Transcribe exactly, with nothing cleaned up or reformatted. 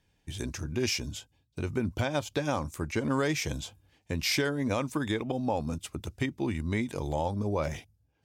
and traditions that have been passed down for generations, and sharing unforgettable moments with the people you meet along the way.